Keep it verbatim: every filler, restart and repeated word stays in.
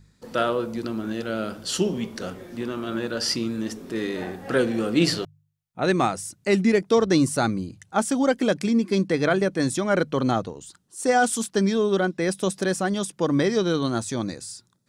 De una manera súbita, de una manera sin este previo aviso. Además, el director de INSAMI asegura que la Clínica Integral de Atención a Retornados se ha sostenido durante estos tres años por medio de donaciones.